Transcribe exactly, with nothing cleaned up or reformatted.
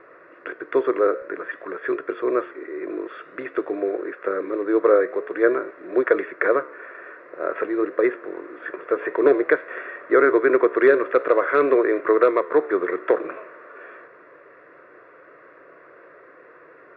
Respetuosos de la, de la circulación de personas, hemos visto cómo esta mano de obra ecuatoriana, muy calificada, ha salido del país por circunstancias económicas, y ahora el gobierno ecuatoriano está trabajando en un programa propio de retorno.